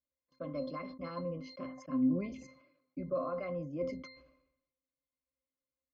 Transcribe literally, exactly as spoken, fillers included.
von der gleichnamigen Stadt Saint Louis über organisierte